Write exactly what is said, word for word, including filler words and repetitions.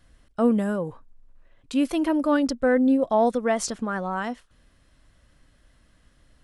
Oh no. Do you think I'm going to burden you all the rest of my life?